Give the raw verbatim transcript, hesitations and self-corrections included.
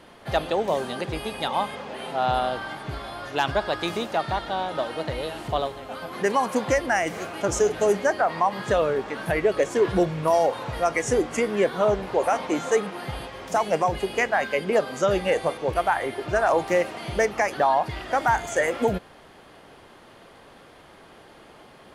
Chăm chú vào những cái chi tiết nhỏ, uh, làm rất là chi tiết cho các đội có thể follow. Đến vòng chung kết này, thật sự tôi rất là mong chờ thấy được cái sự bùng nổ và cái sự chuyên nghiệp hơn của các thí sinh. Trong cái vòng chung kết này, cái điểm rơi nghệ thuật của các bạn ấy cũng rất là ok. Bên cạnh đó, các bạn sẽ bùng